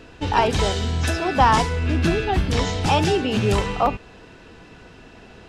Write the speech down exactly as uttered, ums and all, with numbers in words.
icon so that you do not miss any video of